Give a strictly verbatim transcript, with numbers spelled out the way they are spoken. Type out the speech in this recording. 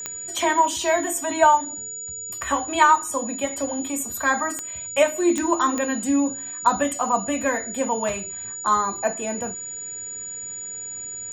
Channel, share this video, help me out so we get to one K subscribers. If we do, I'm gonna do a bit of a bigger giveaway um, at the end of